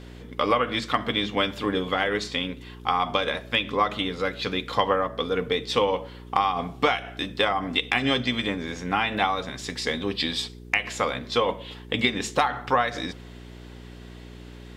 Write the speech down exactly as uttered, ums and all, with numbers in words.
A lot of these companies went through the virus thing, uh, but I think Lucky is actually covered up a little bit. So, um, but um, the annual dividend is nine dollars and six cents, which is excellent. So again, the stock price is